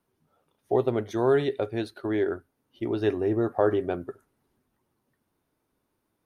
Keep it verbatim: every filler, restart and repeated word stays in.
For the majority of his career he was a Labour Party member.